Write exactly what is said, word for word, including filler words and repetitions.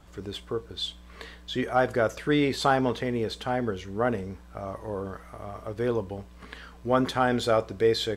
for this purpose. So I've got three simultaneous timers running uh, or uh, available. One times out the basic